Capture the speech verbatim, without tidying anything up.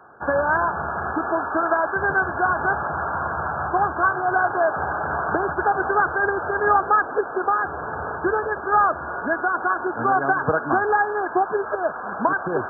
Şu pozisyonu verdi dememiz lazım. Son saniyelerde Benfica bütün hatlarıyla yükleniyor. Maç bitti maç. Süre getiriyor. Ceza sahası içi orta. Fellaini top indi. Maç bitti.